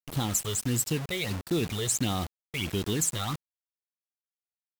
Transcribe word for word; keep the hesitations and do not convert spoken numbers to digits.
podcast listeners to be a good listener. Be a good listener.